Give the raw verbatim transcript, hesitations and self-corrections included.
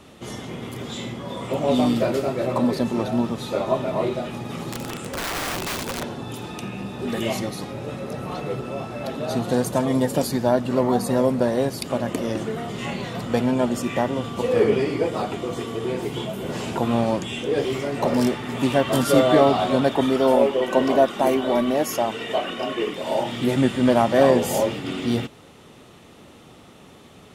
Y como siempre los nudos. Delicioso. Si ustedes están en esta ciudad, yo les voy a decir a dónde es para que vengan a visitarlos, porque como, como dije al principio, yo no he comido comida taiwanesa y es mi primera vez. Y